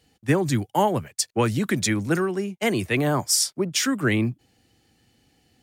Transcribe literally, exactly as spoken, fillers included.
They'll do all of it, while you can do literally anything else. With TruGreen,